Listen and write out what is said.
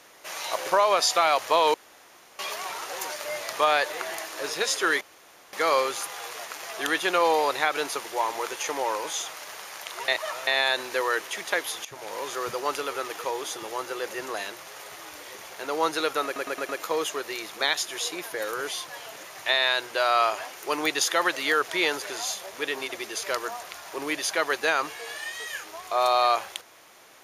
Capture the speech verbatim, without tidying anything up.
a proa style boat, but as history goes, the original inhabitants of Guam were the Chamorros, and there were two types of Chamorros. There were the ones that lived on the coast and the ones that lived inland. And the ones that lived on the, the, the coast were these master seafarers. And uh, when we discovered the Europeans, because we didn't need to be discovered, when we discovered them, uh,